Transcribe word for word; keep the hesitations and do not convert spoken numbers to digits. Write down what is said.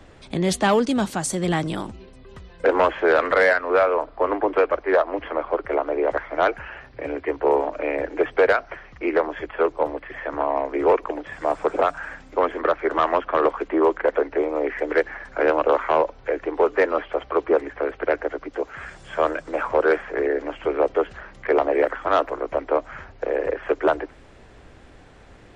en esta última fase del año. Hemos eh, reanudado con un punto de partida mucho mejor que la media regional en el tiempo eh, de espera, y lo hemos hecho con muchísimo vigor, con muchísima fuerza, y como siempre afirmamos, con el objetivo que a treinta y uno de diciembre hayamos rebajado el tiempo de nuestras propias listas de espera, que repito, son mejores eh, nuestros datos que la media regional. Por lo tanto, eh, ese plan de